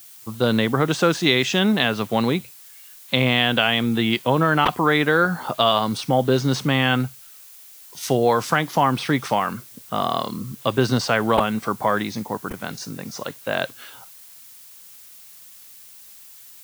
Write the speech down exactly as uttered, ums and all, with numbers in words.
the Neighborhood Association as of one week. And I am the owner and operator, um, small businessman for Frank Farms Freak Farm, um, a business I run for parties and corporate events and things like that.